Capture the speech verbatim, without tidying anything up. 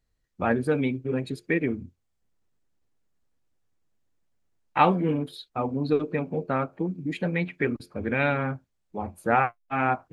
vários amigos durante esse período. Alguns, alguns eu tenho contato justamente pelo Instagram, WhatsApp,